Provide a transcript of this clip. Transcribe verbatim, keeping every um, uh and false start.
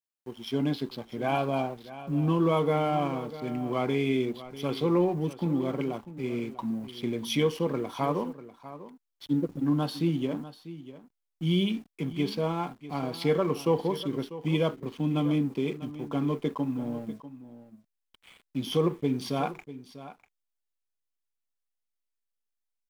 posiciones exageradas, no lo hagas en lugares, o sea, solo busca un lugar rela- eh, como silencioso, relajado, siéntate en una silla y empieza a cierra los ojos y respira profundamente, enfocándote como en solo pensar